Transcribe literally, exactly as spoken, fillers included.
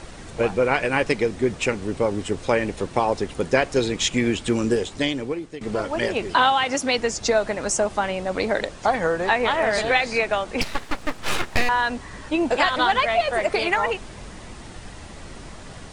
But but I, and I think a good chunk of Republicans are playing it for politics, but that doesn't excuse doing this. Dana, what do you think about well, Matthew? You, oh, I just made this joke, and it was so funny, and nobody heard it. I heard it. I heard, I heard it. it. Greg giggled. um, you can count uh, on Greg I can't, for a Okay, giggle. You know what he...